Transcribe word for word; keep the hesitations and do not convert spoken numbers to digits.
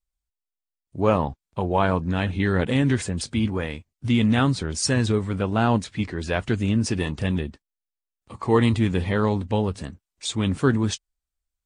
Well, a wild night here at Anderson Speedway, the announcer says over the loudspeakers after the incident ended. According to the Herald Bulletin, Swinford was